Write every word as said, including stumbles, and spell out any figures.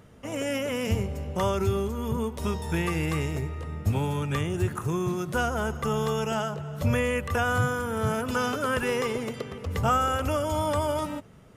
Arup pay মনের ক্ষুধা তোরা মেটানা রে আনন্দ